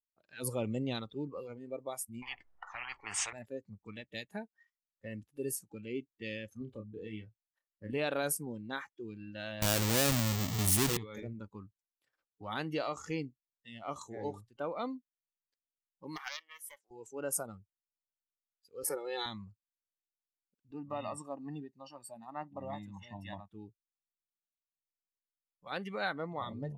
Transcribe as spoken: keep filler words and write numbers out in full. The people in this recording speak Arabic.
اصغر مني على طول، اصغر مني باربع سنين، خرجت من السنه اللي فاتت من الكليه بتاعتها، كانت بتدرس في كليه آه، فنون تطبيقيه، اللي هي الرسم والنحت والالوان والزيت ايوه ايوه والكلام ده كله. وعندي اخين، آه، اخ ايوه واخت توأم، هم حاليا لسه في في اولى ثانوي، في اولى ثانويه عامه. دول بقى مم. الاصغر مني ب اتناشر سنه، انا اكبر واحد في جميل ما شاء اخواتي الله. على طول. وعندي بقى عمام ما شاء وعمات الله.